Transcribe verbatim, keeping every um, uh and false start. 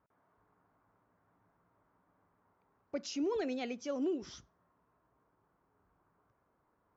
Почему на меня летел муж?